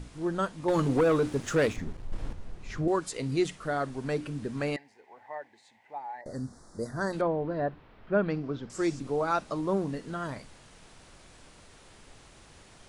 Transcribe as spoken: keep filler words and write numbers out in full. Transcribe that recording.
were not going well at the Treasury. Schwartz and his crowd were making demands that were hard to supply, and behind all that, Fleming was afraid to go out alone at night.